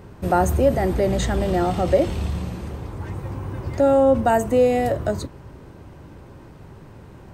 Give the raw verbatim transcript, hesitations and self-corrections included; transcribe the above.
বাস দিয়ে দেন প্লেনের সামনে নেওয়া হবে। তো বাস দিয়ে